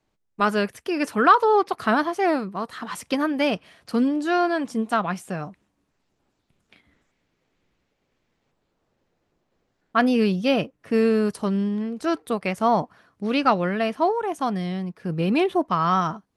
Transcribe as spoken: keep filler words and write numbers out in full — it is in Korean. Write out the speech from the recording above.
맞아요. 특히 이게 전라도 쪽 가면 사실 뭐 다 맛있긴 한데 전주는 진짜 맛있어요. 아니 이게 그 전주 쪽에서 우리가 원래 서울에서는 그 메밀소바